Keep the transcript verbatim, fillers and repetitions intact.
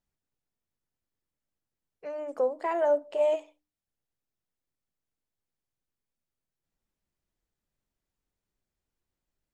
Ừ, cũng khá là ok.